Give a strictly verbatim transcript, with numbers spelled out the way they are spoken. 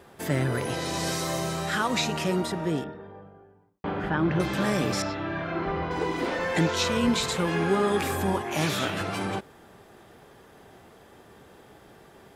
Fairy. How she came to be, found her place, and changed her world forever.